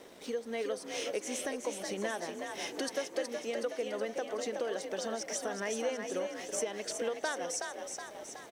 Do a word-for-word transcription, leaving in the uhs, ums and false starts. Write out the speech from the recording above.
giros negros existan como si nada. Tú estás permitiendo que el noventa por ciento de las personas que están ahí dentro sean explotadas.